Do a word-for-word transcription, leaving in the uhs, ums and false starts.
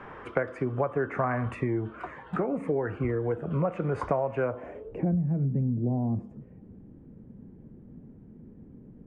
respect to what they're trying to go for here, with much of nostalgia kind of having been lost